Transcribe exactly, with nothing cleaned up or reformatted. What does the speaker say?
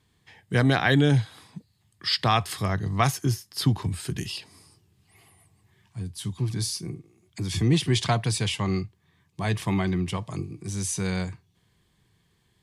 Wir haben ja eine Startfrage. Was ist Zukunft für dich? Also Zukunft ist, also für mich, mich treibt das ja schon weit von meinem Job an. Es ist, äh,